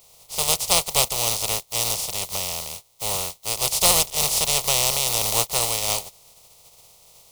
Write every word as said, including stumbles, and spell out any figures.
So let's talk about the ones that are in the city of Miami. Or let's start with in the city of Miami and then work our way out